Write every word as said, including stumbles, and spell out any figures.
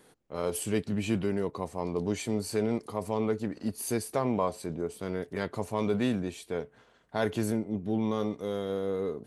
Ee, sürekli bir şey dönüyor kafamda. Bu şimdi senin kafandaki bir iç sesten bahsediyorsun. Hani yani kafanda değildi işte. Herkesin bulunan